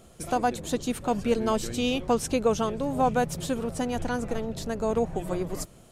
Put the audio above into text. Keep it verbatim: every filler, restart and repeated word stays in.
Protestować przeciwko bierności polskiego rządu wobec przywrócenia transgranicznego ruchu województwa.